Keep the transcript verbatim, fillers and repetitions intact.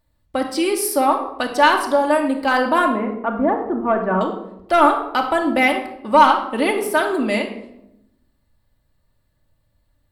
पच्चीस सँ पचास डॉलर निकालबामे अभ्यस्त भऽ जाउ तँ अपन बैंक वा ऋण सङ्घ मे